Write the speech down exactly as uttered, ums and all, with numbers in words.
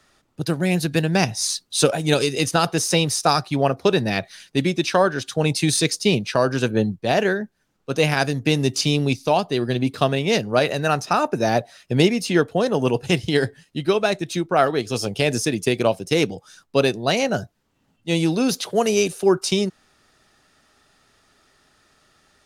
but the Rams have been a mess. So, you know, it, it's not the same stock you want to put in that. They beat the Chargers twenty-two sixteen. Chargers have been better, but they haven't been the team we thought they were going to be coming in, right? And then on top of that, and maybe to your point a little bit here, you go back to two prior weeks. Listen, Kansas City, take it off the table. But Atlanta, you know, you lose twenty-eight fourteen